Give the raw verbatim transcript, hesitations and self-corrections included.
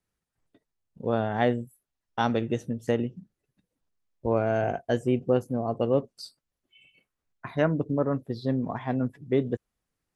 وعايز أعمل جسم مثالي وأزيد وزن وعضلات. أحيانا بتمرن في الجيم وأحيانا في البيت بس.